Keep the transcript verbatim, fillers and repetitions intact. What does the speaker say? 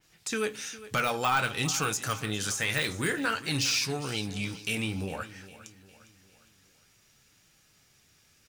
to it. But a lot of insurance companies are saying, hey, we're not insuring you anymore.